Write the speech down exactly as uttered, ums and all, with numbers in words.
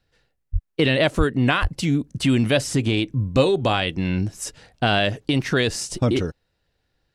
in an effort not to to investigate Beau Biden's uh, interest. Hunter.